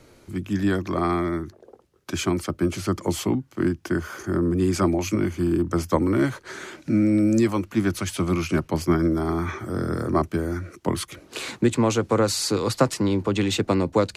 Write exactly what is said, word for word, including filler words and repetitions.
Wigilia dla tysiąc pięćset osób, i tych mniej zamożnych i bezdomnych. Niewątpliwie coś, co wyróżnia Poznań na mapie Polski. Być może po raz ostatni podzieli się pan opłatkiem